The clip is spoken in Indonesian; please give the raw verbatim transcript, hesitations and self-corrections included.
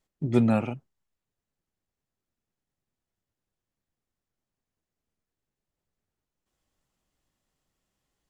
Bener.